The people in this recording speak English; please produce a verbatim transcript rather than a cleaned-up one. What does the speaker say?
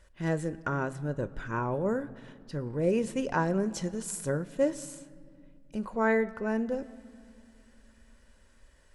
Hasn't Ozma the power to raise the island to the surface?" inquired Glinda.